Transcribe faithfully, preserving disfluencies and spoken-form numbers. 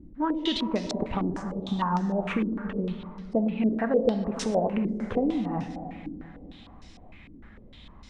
Why should he go to the pump station now more frequently than he had ever done before Lucy came there?